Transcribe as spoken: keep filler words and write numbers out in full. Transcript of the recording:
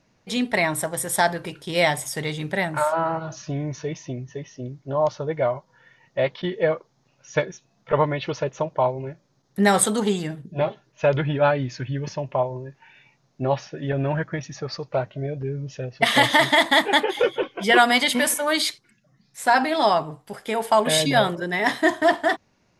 De imprensa, você sabe o que que é assessoria de imprensa? Ah, sim, sei sim, sei sim. Nossa, legal. É que eu, cê- provavelmente você é de São Paulo, né? Não, eu sou do Rio. Não? Você é do Rio. Ah, isso, Rio ou São Paulo, né? Nossa, e eu não reconheci seu sotaque. Meu Deus do céu, eu sou péssimo. Geralmente as pessoas sabem logo, porque eu falo É, não. chiando, né?